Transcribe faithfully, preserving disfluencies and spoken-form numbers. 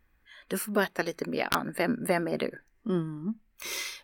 Du får berätta lite mer, Ann. Vem, vem är du? Mm.